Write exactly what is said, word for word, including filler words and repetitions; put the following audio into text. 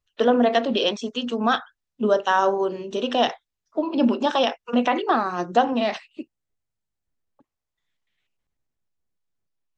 Itulah mereka tuh di N C T cuma dua tahun. Jadi kayak aku menyebutnya kayak mereka ini magang ya.